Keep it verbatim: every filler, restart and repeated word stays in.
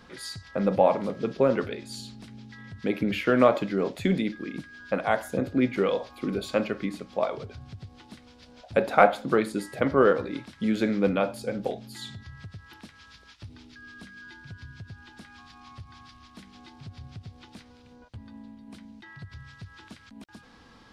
and the bottom of the blender base, making sure not to drill too deeply and accidentally drill through the center piece of plywood. Attach the braces temporarily using the nuts and bolts.